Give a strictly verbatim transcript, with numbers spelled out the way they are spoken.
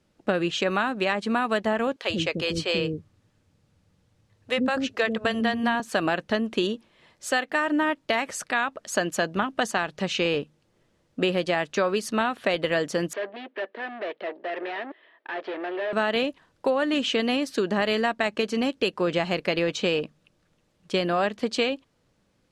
ભવિષ્યમાં વ્યાજમાં વધારો થઈ શકે છે. વિપક્ષ ગઠબંધનના સમર્થનથી સરકારના ટેક્સ કાપ સંસદમાં પસાર થશે. બે હજાર ચોવીસમાં ફેડરલ સંસદની પ્રથમ બેઠક દરમિયાન આજે મંગળવારે કોઅલિશને સુધારેલા પેકેજને ટેકો જાહેર કર્યો છે, જેનો અર્થ છે